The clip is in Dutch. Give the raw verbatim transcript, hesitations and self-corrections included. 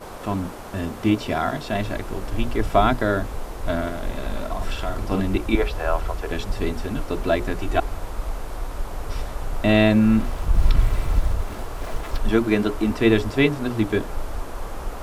van uh, dit jaar zijn ze eigenlijk al drie keer vaker uh, uh, afgeschakeld dan in de eerste helft van tweeduizend tweeëntwintig. Dat blijkt uit die data. En het is ook bekend dat in tweeduizend tweeëntwintig liepen